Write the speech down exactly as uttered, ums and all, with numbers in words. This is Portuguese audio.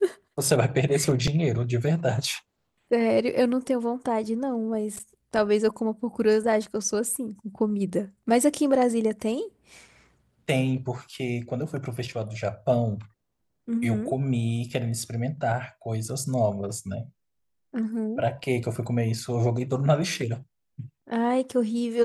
Você vai perder seu dinheiro, de verdade. Sério, eu não tenho vontade, não, mas talvez eu coma por curiosidade, que eu sou assim, com comida. Mas aqui em Brasília tem? Tem, porque quando eu fui pro Festival do Japão, eu Uhum, comi querendo experimentar coisas novas, né? uhum. Pra quê que eu fui comer isso? Eu joguei tudo na lixeira. Ai, que horrível.